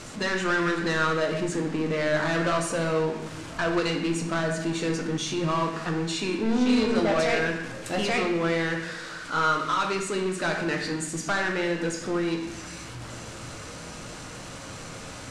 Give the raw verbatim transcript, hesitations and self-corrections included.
there's rumors now that he's going to be there. I would also, I wouldn't be surprised if he shows up in She-Hulk. I mean, she, mm, she's a lawyer. Right. That's he's right. a lawyer. Um, obviously, he's got connections to Spider-Man at this point.